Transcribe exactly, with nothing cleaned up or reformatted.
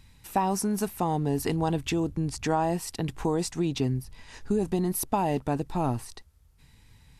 Thousands of farmers in one of Jordan's driest and poorest regions who have been inspired by the past.